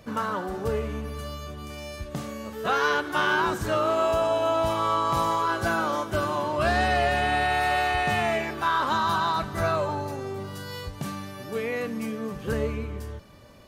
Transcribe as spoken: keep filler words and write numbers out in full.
my way, find my soul. I love the way my heart grows when you play.